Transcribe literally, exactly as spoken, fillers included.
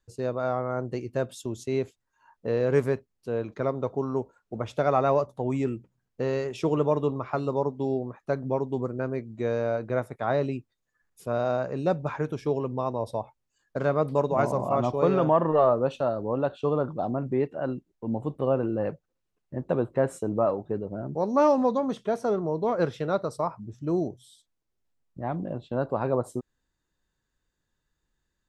بس هي بقى عندي ايتابس وسيف، آه، ريفت، آه، الكلام ده كله، وبشتغل عليها وقت طويل. آه، شغل برضو المحل برضو محتاج برضو برنامج آه، جرافيك عالي. فاللاب بحرته شغل بمعنى صح. الرامات برضو ما عايز هو ارفعها انا كل شويه. مره يا باشا بقول لك شغلك بعمال بيتقل والمفروض تغير اللاب، انت بتكسل بقى وكده فاهم. والله هو الموضوع مش كسل، الموضوع قرشينات يا صاحبي، فلوس. يا عم قرشينات وحاجه بس.